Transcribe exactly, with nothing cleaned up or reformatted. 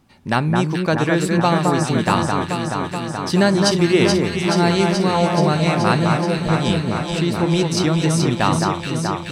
남미 국가들을 순방하고 있습니다. 지난 이십일일 상하이 홍아오 공항에 많은 항공편이 취소 및 지연됐습니다.